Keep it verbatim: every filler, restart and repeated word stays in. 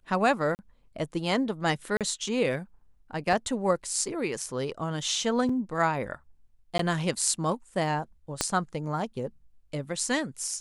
However, at the end of my first year, I got to work seriously on a Schilling Briar, and I have smoked that or something like it ever since.